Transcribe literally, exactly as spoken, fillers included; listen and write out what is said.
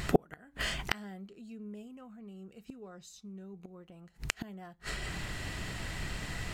border. And you may know her name if you are a snowboarding kind of